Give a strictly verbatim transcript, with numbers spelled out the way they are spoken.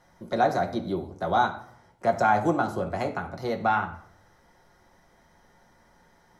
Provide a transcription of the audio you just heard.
เป็นรัฐวิสาหกิจอยู่แต่ว่ากระจายหุ้นบางส่วนไปให้ต่างประเทศบ้าง